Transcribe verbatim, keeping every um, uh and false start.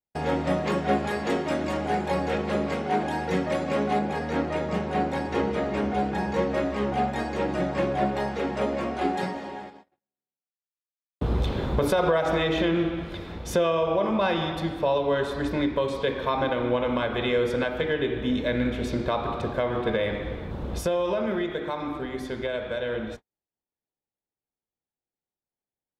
What's up, Brass Nation? So one of my YouTube followers recently posted a comment on one of my videos, and I figured it'd be an interesting topic to cover today. So let me read the comment for you so you get a better understanding.